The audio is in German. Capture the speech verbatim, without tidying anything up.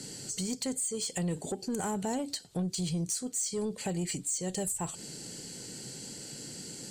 bietet sich eine Gruppenarbeit und die Hinzuziehung qualifizierter Fach